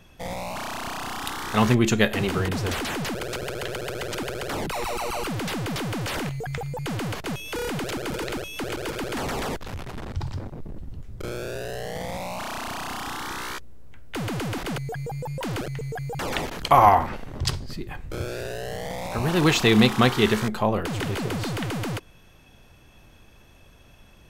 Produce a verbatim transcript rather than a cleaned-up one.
I don't think we should get any brains there. Ah, oh, see, I really wish they would make Mikey a different color. It's ridiculous.